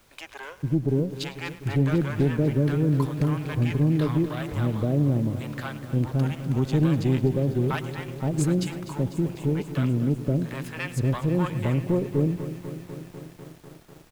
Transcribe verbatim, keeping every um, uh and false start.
ᱜᱤᱫᱽᱨᱟᱹ ᱡᱮᱜᱮᱫ ᱵᱤᱨᱫᱟᱹᱜᱟᱲ ᱨᱮ ᱢᱤᱫᱴᱟᱝ ᱠᱷᱚᱸᱫᱽᱨᱚᱱ ᱞᱟᱹᱜᱤᱫ ᱵᱟᱭ ᱧᱟᱢᱟ, ᱮᱱᱠᱷᱟᱱ ᱵᱩᱡᱷᱟᱹᱣ ᱵᱩᱡᱷᱟᱹᱣᱟ ᱡᱮ ᱟᱡᱨᱮᱱ ᱥᱚᱪᱤᱵᱽ ᱠᱚ ᱩᱱᱤ ᱢᱤᱫᱴᱟᱝ ᱨᱮᱯᱷᱟᱨᱮᱱᱥ ᱵᱟᱝᱠᱚ ᱮᱢ